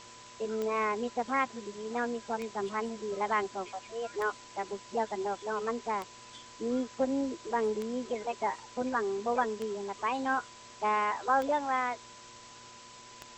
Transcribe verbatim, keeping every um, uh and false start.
เป็นอ่ามิตรภาพที่ดีเนาะมีความสัมพันธ์ที่ดีระหว่างสองประเทศเนาะก็บ่เกี่ยวกันดอกเนาะมันก็มีคนหวังดีจังได๋ก็คนหวังบ่หวังดีนั่นล่ะไปเนาะก็เว้าเรื่องว่า